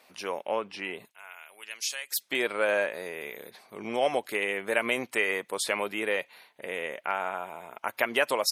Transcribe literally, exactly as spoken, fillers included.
Oggi uh, William Shakespeare, eh, un uomo che veramente possiamo dire eh, ha, ha cambiato la